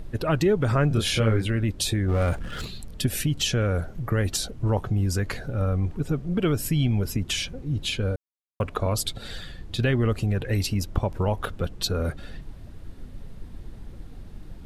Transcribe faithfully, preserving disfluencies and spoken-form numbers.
The idea behind this show is really to uh, to feature great rock music um, with a bit of a theme with each each uh, podcast. Today we're looking at eighties pop rock, but uh,